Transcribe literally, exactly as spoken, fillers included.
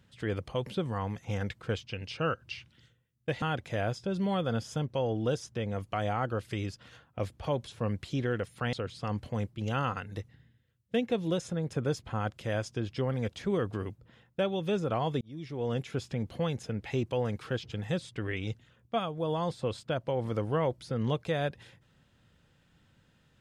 history of the popes of Rome and Christian Church. The podcast is more than a simple listing of biographies of popes from Peter to France or some point beyond. Think of listening to this podcast as joining a tour group that will visit all the usual interesting points in papal and Christian history, but will also step over the ropes and look at